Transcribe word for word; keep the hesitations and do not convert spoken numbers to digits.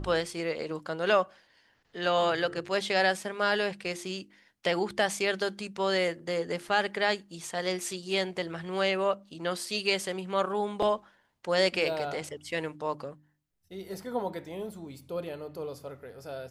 puedes ir, ir buscándolo. Lo, lo que puede llegar a ser malo es que si te gusta cierto tipo de, de, de Far Cry y sale el siguiente, el más nuevo, y no sigue ese mismo rumbo, puede que, que te Ya. decepcione un poco. Sí, es que como que tienen su historia, ¿no? Todos los Far Cry. O sea,